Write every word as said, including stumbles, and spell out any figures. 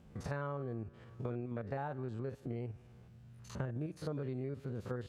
town, and when my dad was with me, I'd meet somebody new for the first